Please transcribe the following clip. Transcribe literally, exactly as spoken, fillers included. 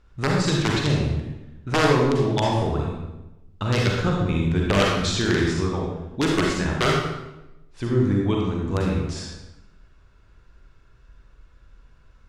Thus entertained, though a little awfully, I accompanied the dark, mysterious little whippersnapper through the woodland glades.